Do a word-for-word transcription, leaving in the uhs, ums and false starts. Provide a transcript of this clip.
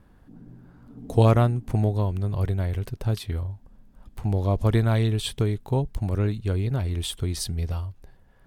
고아란 부모가 없는 어린아이를 뜻하지요. 부모가 버린 아이일 수도 있고 부모를 여인 아이일 수도 있습니다.